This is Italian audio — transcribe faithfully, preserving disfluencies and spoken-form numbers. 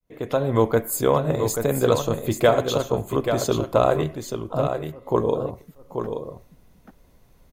che tale invocazione estende la sua efficacia con frutti salutari anche a coloro